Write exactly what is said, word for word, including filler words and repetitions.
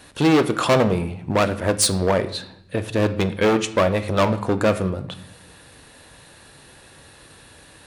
plea of economy might have had some weight if it had been urged by an economical government.